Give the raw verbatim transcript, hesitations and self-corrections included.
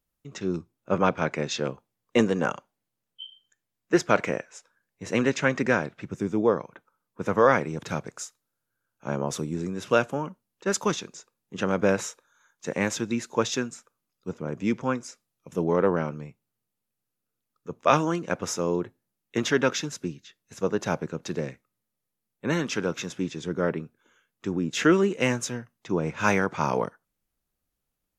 Two of my podcast show, In the Know. This podcast is aimed at trying to guide people through the world with a variety of topics. I am also using this platform to ask questions and try my best to answer these questions with my viewpoints of the world around me. The following episode introduction speech is for the topic of today. And that introduction speech is regarding, do we truly answer to a higher power?